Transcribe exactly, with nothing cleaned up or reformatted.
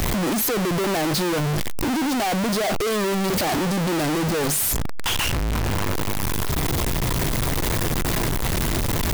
n'isi obodo Nigeria. Ndị bi na Abuja enweghị ka ndị bi na Lagos.